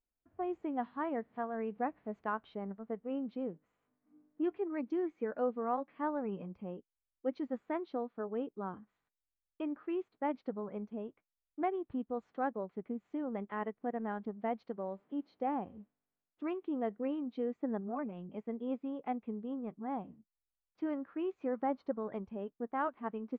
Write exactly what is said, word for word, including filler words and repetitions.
replacing a higher calorie breakfast option with a green juice. You can reduce your overall calorie intake, which is essential for weight loss. Increased vegetable intake. Many people struggle to consume an adequate amount of vegetables each day. Drinking a green juice in the morning is an easy and convenient way to increase your vegetable intake without having to